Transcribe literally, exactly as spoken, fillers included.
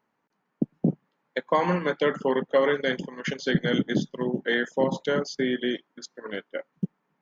A common method for recovering the information signal is through a Foster-Seeley discriminator.